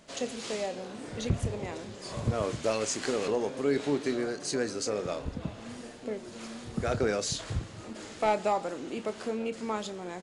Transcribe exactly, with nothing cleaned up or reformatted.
četvrsto jedan, Žikica Damjanović. Evo, dala si krv. Ovo prvi put ili si već do sada dala? Prvi put. Kakav je osjećaj? Pa dobar, ipak mi pomažemo neko.